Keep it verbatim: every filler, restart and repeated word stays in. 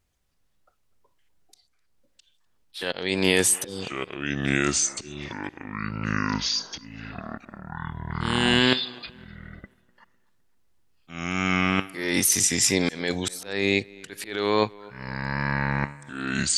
Xavi, Iniesta. Xavi, Iniesta. Iniesta. Mm, Mm, ok, sí, sí, sí, me, me gusta y prefiero. ok,